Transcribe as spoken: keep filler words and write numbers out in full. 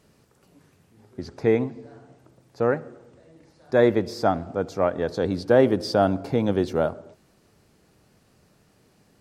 He's a king. Sorry? David's son. That's right, yeah. So he's David's son, king of Israel.